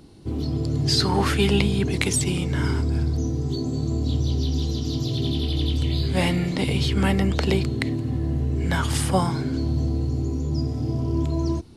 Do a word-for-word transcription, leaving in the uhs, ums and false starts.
so viel Liebe gesehen habe, wende ich meinen Blick nach vorn.